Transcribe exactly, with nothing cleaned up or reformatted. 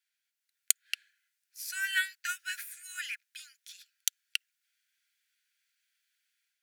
Sɔla ŋutɔ ƒe fuwo le pinki.